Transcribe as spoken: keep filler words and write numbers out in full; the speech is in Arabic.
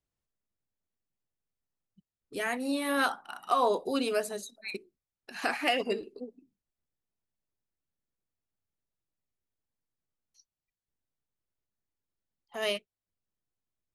يعني اه قولي مثلا شوية. هحاول. تمام.